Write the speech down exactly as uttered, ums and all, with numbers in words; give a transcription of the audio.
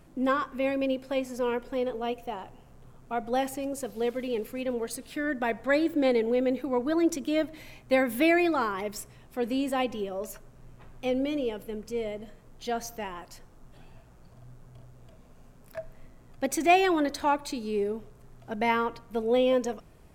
Not very many places on our planet like that. Our blessings of liberty and freedom were secured by brave men and women who were willing to give their very lives for these ideals, and many of them did just that. But today I want to talk to you about the land of